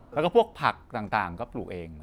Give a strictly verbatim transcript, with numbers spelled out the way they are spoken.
แล้วก็พวกผักต่างๆก็ปลูกเอง